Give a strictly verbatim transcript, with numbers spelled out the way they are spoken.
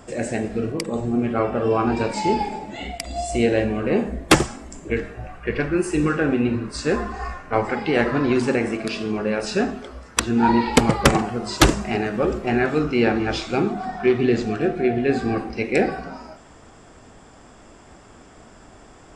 Assign করব। প্রথমে আমি রাউটার ওয়ানে যাচ্ছি, সিএলআই মোডে। গ্রেটার দেন সিম্বলটার মিনিং হচ্ছে রাউটারটি এখন ইউজার এক্সিকিউশন মোডে আছে, এই জন্য আমি আমার কমান্ড হচ্ছে এনেবল। এনেবল দিয়ে আমি আসলাম প্রিভিলেজ মোডে। প্রিভিলেজ মোড থেকে